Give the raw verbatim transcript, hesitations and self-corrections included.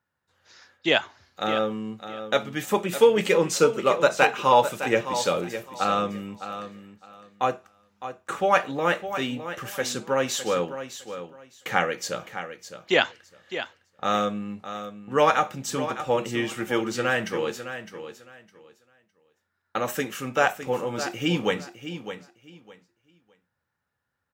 Yeah. Um, yeah. Uh, but before before we get on to like that, that half of the episode, um, um, I I quite like the Professor Bracewell character. Yeah. Yeah. Um, right up until the point he was revealed as an android. And I think from that point onwards, he went, he went, he went, he went.